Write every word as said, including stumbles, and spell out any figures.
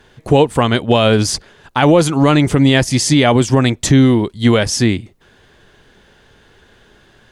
quote from it was, "I wasn't running from the S E C, I was running to U S C."